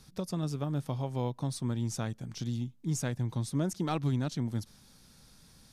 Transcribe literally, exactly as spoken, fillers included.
to, co nazywamy fachowo consumer insightem, czyli insightem konsumenckim, albo inaczej mówiąc